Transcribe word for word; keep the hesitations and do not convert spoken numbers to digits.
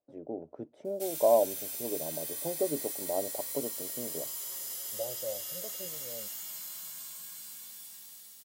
가지고 그 친구가 엄청 기억에 남아. 성격이 조금 많이 바꿔졌던 친구야. 맞아. 생각해보면